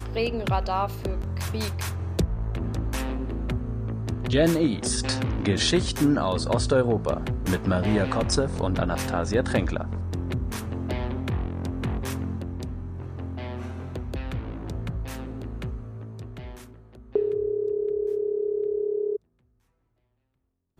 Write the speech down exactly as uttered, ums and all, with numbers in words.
Regenradar für Krieg. Gen East – Geschichten aus Osteuropa mit Maria Kotzeff und Anastasia Tränkler.